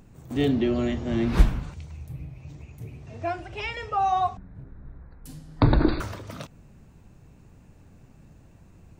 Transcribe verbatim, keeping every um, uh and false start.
Didn't do anything. Here comes the cannonball!